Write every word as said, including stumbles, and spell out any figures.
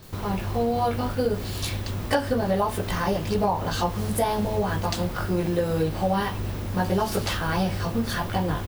ขอโทษก็คือก็คือมันเป็นรอบสุดท้ายอย่างที่บอกแล้วเขาเพิ่งแจ้งเมื่อวานตอนกลางคืนเลยเพราะว่ามันเป็นรอบสุดท้ายเขาเพิ่งคัดกันอะ